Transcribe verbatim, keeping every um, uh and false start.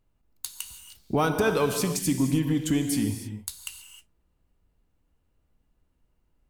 One third of sixty go give you twenty.